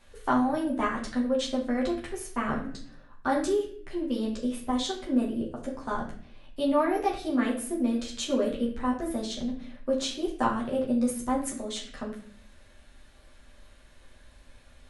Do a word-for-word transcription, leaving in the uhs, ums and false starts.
Following that on which the verdict was found, Undy convened a special committee of the club in order that he might submit to it a proposition which he thought it indispensable should come